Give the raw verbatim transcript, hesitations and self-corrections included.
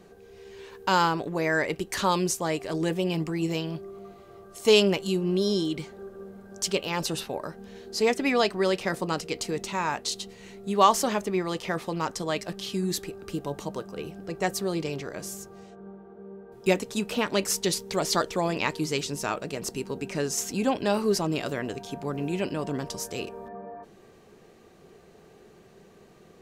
um, where it becomes like a living and breathing thing that you need to get answers for. So you have to be like really careful not to get too attached. You also have to be really careful not to like accuse pe people publicly. Like that's really dangerous. You have to, you can't like just th start throwing accusations out against people because you don't know who's on the other end of the keyboard and you don't know their mental state.